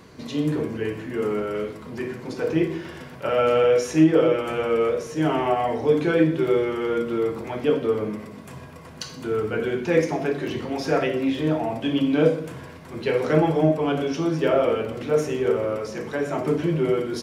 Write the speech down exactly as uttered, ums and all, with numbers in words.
Jim, comme vous l'avez pu, euh, comme vous avez pu le constater, euh, c'est euh, un recueil de, de, comment dire, de, de, bah, de textes en fait, que j'ai commencé à rédiger en deux mille neuf. Donc il y a vraiment, vraiment pas mal de choses. Il y a, euh, donc là, c'est euh, presque un peu plus de, de